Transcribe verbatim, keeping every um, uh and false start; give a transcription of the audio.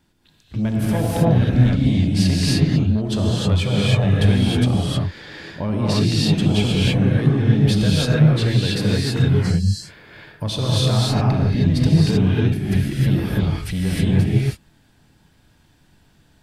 Man får den i en single-motor-version og en twin-motor. Og i single-motor-version er standard regler og så starter den billigste model fire.